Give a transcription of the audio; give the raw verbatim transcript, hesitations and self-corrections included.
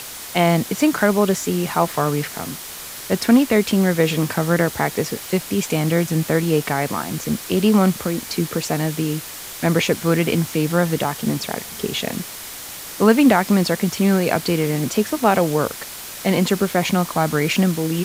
and it's incredible to see how far we've come. The twenty thirteen revision covered our practice with fifty standards and thirty-eight guidelines, and eighty-one point two percent of the membership voted in favor of the document's ratification. The living documents are continually updated, and it takes a lot of work and interprofessional collaboration and belief